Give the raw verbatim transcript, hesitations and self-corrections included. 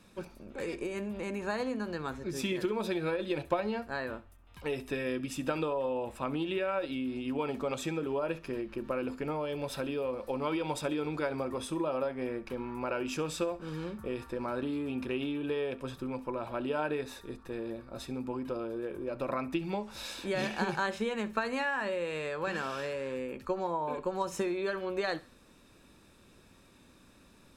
¿En, en Israel y en dónde más estuviste? Sí, estuvimos en Israel y en España. Ahí va. Este, visitando familia y, y bueno, y conociendo lugares que, que para los que no hemos salido o no habíamos salido nunca del Mercosur, la verdad que, que maravilloso. Uh-huh. este, Madrid, increíble. Después estuvimos por las Baleares, este, haciendo un poquito de, de, de atorrantismo. Y a, a, allí en España, eh, bueno, eh, ¿cómo, ¿cómo se vivió el Mundial?